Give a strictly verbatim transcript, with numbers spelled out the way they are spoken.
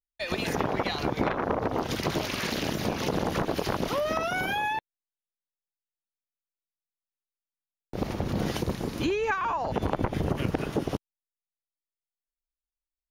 We, we got it, we got it. Yeehaw!